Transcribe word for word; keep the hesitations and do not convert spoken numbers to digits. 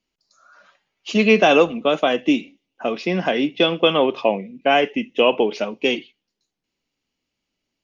司機大佬唔該快啲，頭先喺將軍澳唐人街跌咗部手機